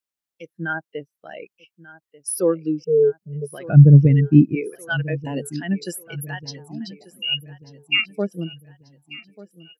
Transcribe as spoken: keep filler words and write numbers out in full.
It's not this like, it's not this sore loser. It's like, I'm going to win and beat you. It's not about that. It's kind of just, it's that challenge. Fourth one. Fourth one.